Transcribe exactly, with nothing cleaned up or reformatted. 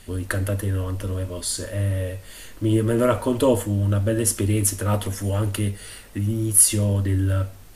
voi cantate di novantanove Posse. Eh, mi, me lo raccontò, fu una bella esperienza, tra l'altro fu anche l'inizio del